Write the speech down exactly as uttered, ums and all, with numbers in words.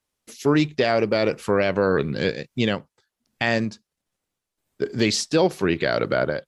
freaked out about it forever. And, uh, you know, and th- they still freak out about it.